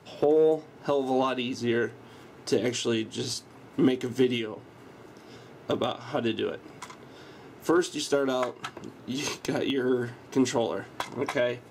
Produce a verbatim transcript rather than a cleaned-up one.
whole hell of a lot easier to actually just make a video about how to do it. First, you start out, you got your controller, okay?